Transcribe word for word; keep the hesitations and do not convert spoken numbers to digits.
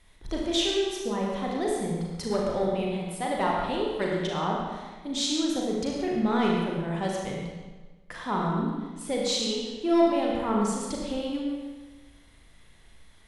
But the fisherman's wife had listened to what the old man had said about paying for the job, and she was of a different mind from her husband. "Come," said she, "the old man promises to pay you